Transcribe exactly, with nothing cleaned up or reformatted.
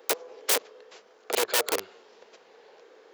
про как он